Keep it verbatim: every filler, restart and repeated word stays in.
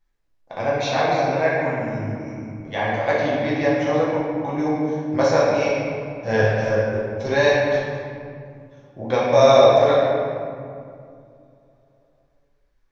انا مش عاوز ان انا اكل، يعني في اكل البيت، يعني مش عاوز اكل كل يوم مثلا ايه، آه فراخ وجنبها فراخ.